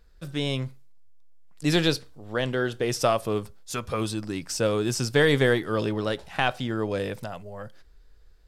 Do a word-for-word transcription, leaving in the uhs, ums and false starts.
being, these are just renders based off of supposed leaks. So this is very, very early. We're like half a year away, if not more.